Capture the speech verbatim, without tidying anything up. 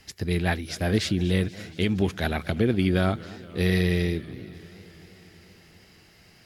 La lista de Schindler, En busca del arca perdida, eh,